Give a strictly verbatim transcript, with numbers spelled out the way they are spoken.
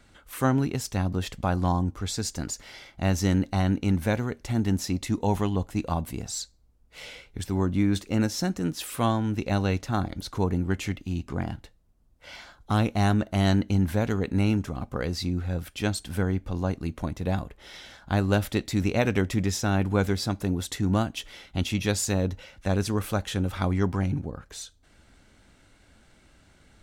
firmly established by long persistence, as in an inveterate tendency to overlook the obvious. Here's the word used in a sentence from the L A Times, quoting Richard E. Grant. I am an inveterate name-dropper, as you have just very politely pointed out. I left it to the editor to decide whether something was too much, and she just said, that is a reflection of how your brain works.